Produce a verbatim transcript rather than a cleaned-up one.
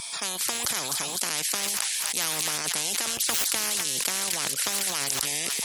幸風頭好大風，油麻地甘肅街而家橫風橫雨。